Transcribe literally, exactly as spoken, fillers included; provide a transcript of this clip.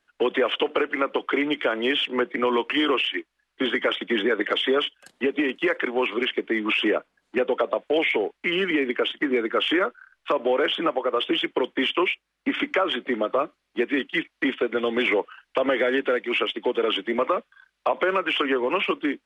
ότι αυτό πρέπει να το κρίνει κανείς με την ολοκλήρωση της δικαστικής διαδικασίας, γιατί εκεί ακριβώς βρίσκεται η ουσία. Για το κατά πόσο η ίδια η δικαστική διαδικασία θα μπορέσει να αποκαταστήσει πρωτίστως ηθικά ζητήματα, γιατί εκεί τίθενται νομίζω τα μεγαλύτερα και ουσιαστικότερα ζητήματα, απέναντι στο γεγονός ότι